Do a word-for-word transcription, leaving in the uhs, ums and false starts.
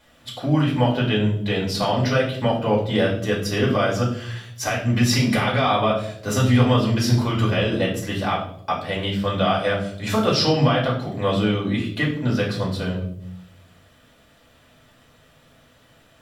Ist cool, ich mochte den, den Soundtrack, ich mochte auch die, die Erzählweise. Ist halt ein bisschen gaga, aber das ist natürlich auch mal so ein bisschen kulturell letztlich ab, abhängig. Von daher, ich würde das schon weiter gucken. Also ich gebe eine sechs von zehn.